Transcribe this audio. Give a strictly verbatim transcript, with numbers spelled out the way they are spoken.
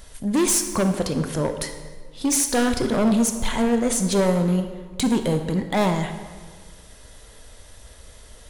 This comforting thought, he started on his perilous journey to the open air.